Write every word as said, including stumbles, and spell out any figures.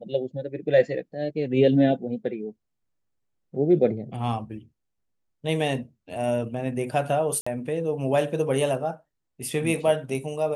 मतलब उसमें तो बिल्कुल ऐसे लगता है कि रियल में आप वहीं पर ही हो। वो भी बढ़िया है। हाँ बिल्कुल। नहीं मैं अ, मैंने देखा था उस टाइम पे, तो मोबाइल पे तो बढ़िया लगा। इस पे भी एक अच्छा। बार देखूंगा।